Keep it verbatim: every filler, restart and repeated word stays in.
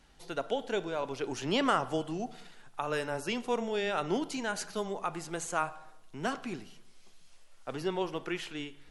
teda potrebuje, alebo že už nemá vodu, ale nás informuje a núti nás k tomu, aby sme sa napili. Aby sme možno prišli